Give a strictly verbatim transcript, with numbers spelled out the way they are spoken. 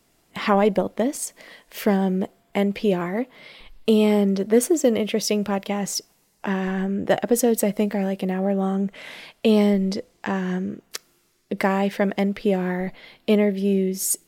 How I Built This from N P R. And this is an interesting podcast. Um, the episodes, I think, are like an hour long. And um, a guy from N P R interviews